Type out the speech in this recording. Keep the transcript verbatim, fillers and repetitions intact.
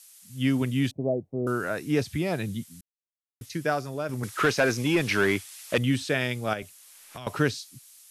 you when you used to write for uh, E S P N and you, two thousand eleven when Chris had his knee injury and you saying like, oh, Chris,